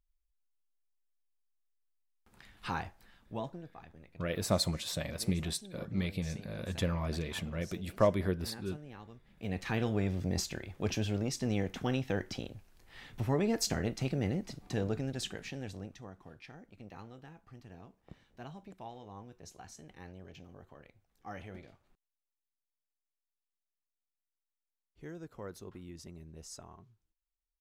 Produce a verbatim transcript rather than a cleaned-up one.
Hi. Welcome to five minute Guitar. Right, it's not so much a saying. That's me just uh, making a, a generalization, right? But you've probably heard this. And that's on the album In a Tidal Wave of Mystery, which was released in the year twenty thirteen. Before we get started, take a minute to look in the description. There's a link to our chord chart. You can download that, print it out. That'll help you follow along with this lesson and the original recording. All right, here we go. Here are the chords we'll be using in this song.